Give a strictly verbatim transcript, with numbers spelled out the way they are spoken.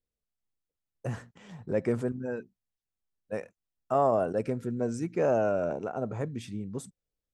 لكن في الم... اه لكن في المزيكا، لا انا بحب شيرين. بص،